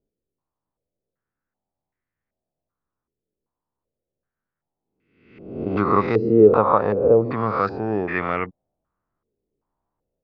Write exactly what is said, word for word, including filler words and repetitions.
Yo creo que sí, esta, fa- esta última fase de, de Marvel